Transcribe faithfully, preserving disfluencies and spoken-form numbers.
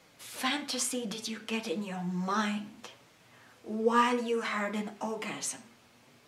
fantasy did you get in your mind while you had an orgasm?